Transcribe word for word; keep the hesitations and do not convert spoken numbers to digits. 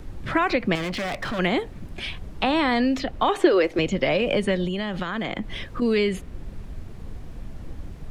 project manager at Kone. And also with me today is Alina Vane, who is